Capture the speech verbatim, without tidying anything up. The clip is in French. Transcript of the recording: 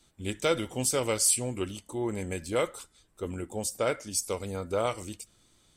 L'état de conservation de l'icône est médiocre, comme le constate l'historien d'art Victor.